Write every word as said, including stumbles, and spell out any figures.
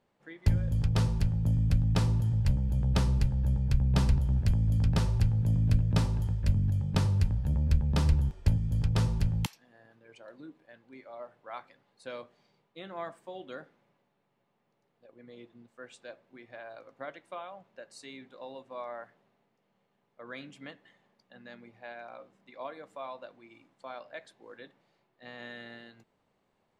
Preview it. And there's our loop, and we are rocking. So in our folder that we made in the first step, we have a project file that saved all of our arrangement, and then we have the audio file that we file exported, and